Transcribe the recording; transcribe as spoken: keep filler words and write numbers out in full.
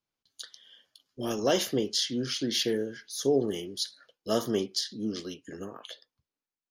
While lifemates usually share soul names, lovemates usually do not.